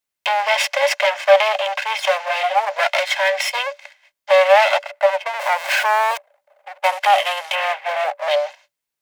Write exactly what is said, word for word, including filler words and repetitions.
Investors can further increase their value by enhancing the rare expansion of true content and development.